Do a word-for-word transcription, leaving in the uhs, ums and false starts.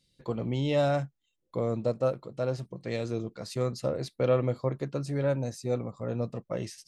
economía, con, tanta, con tales oportunidades de educación, ¿sabes? Pero a lo mejor, ¿qué tal si hubieran nacido a lo mejor en otro país?